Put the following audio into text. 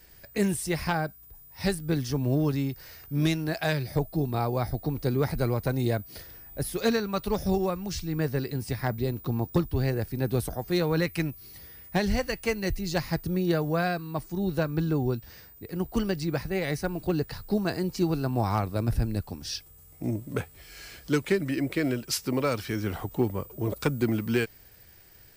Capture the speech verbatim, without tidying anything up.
انسحاب حزب الجمهوري من الحكومة وحكومة الوحدة الوطنية. السؤال المطروح هو مش لماذا الانسحاب، لأنكم قلتوا هذا في ندوة صحفية، ولكن هل هذا كان نتيجة حتمية ومفروضة من الأول؟ لأنه كل ما تجيب حذايا عصام نقول لك حكومة أنت ولا معارضة، ما فهمناكمش. لو كان بإمكان الاستمرار في هذه الحكومة ونقدم البلاد